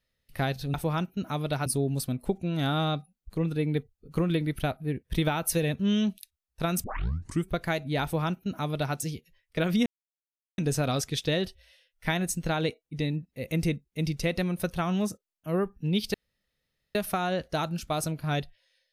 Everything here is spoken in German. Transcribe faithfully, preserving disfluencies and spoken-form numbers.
vorhanden, aber da hat so muss man gucken, ja, grundlegende, grundlegende Pri Privatsphäre, mh, Transprüfbarkeit, ja, vorhanden, aber da hat sich gravierendes herausgestellt, keine zentrale Ident Entität, der man vertrauen muss, nicht der Fall, Datensparsamkeit,